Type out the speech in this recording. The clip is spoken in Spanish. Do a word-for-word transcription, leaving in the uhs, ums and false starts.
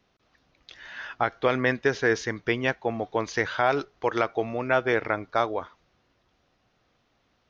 Actualmente se desempeña como concejal por la comuna de Rancagua.